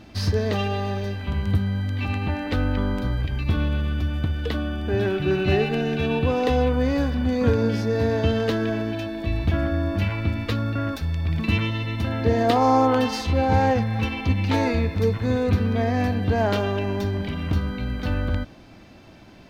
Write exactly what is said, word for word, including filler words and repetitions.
Say we'll be living in a world with music. They always try to keep a good man down.